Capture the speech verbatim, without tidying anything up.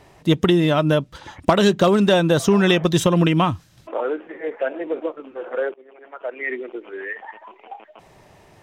எப்படி அந்த படகு கவிழ்ந்த அந்த சூழ்நிலையை பற்றி சொல்ல முடியுமா? படகு தண்ணி கொஞ்சம் கொஞ்சமாக தண்ணி இருக்கின்றது.